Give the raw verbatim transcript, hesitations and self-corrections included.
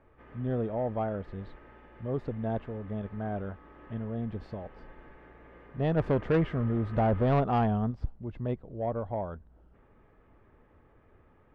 nearly all viruses, most of natural organic matter, and a range of salts. Nanofiltration removes divalent ions, which make water hard.